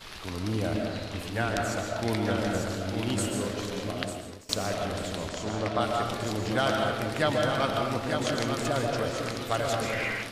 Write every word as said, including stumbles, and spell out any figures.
economia, di finanza, con il ministro, con una parte potremo girare, ma tentiamo tra l'altro un'occasione iniziale, cioè fare ascoltare.